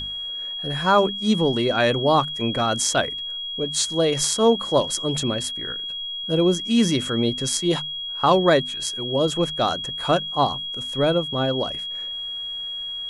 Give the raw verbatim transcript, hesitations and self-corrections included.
and how evilly I had walked in God's sight, which lay so close unto my spirit, that it was easy for me to see how righteous it was with God to cut off the thread of my life,